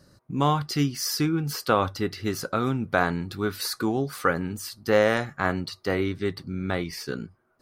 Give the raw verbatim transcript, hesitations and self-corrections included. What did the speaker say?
Marty soon started his own band with school friends Dare and David Mason.